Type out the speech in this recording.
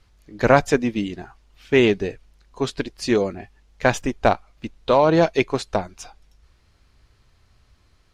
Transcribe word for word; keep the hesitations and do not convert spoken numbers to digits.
grazia divina, fede, costrizione, castità, vittoria e costanza.